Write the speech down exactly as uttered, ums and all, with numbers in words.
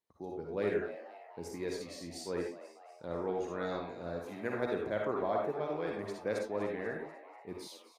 a little bit later as the S E C slate uh, rolls around. Uh, if you've never had their pepper vodka, by the way, it makes the best Bloody Mary. It's